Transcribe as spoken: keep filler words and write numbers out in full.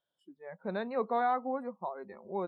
时间，可能你有高压锅就好一点。我